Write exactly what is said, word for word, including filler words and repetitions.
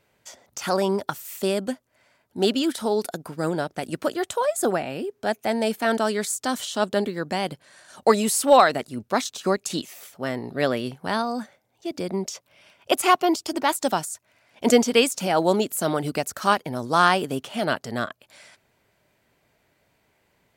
Telling a fib? Maybe you told a grown-up that you put your toys away, but then they found all your stuff shoved under your bed. Or you swore that you brushed your teeth, when really, well, you didn't. It's happened to the best of us. And in today's tale, we'll meet someone who gets caught in a lie they cannot deny.